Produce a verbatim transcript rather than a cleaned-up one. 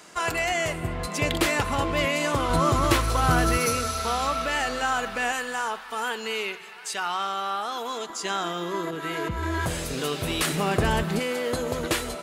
যেতে হবে ও পারে ও বেলার বেলা পানে চাও চাও রে নদী ভরা ঢেউ